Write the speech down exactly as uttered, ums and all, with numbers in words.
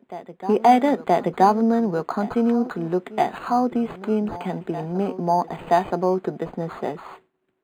He added that the government will continue to look at how these schemes can be made more accessible to businesses.